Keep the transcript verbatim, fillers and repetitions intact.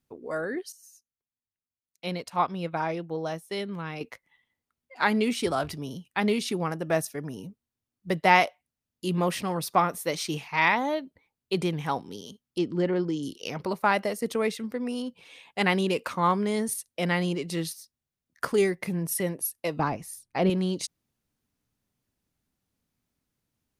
worse, and it taught me a valuable lesson. Like, I knew she loved me. I knew she wanted the best for me. But that emotional response that she had, it didn't help me. It literally amplified that situation for me. And I needed calmness, and I needed just clear consent advice. I didn't need